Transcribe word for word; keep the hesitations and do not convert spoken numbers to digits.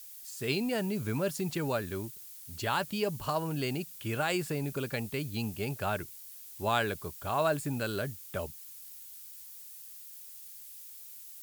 సైన్యాన్ని విమర్శించేవాళ్ళు జాతీయభావం లేని కిరాయి సైనికుల కంటే ఇంకేం కారు. వాళ్లకు కావలసిందల్లా డబ్బు.